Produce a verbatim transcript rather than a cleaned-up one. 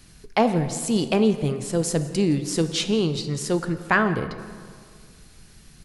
ever see anything so subdued, so changed, and so confounded.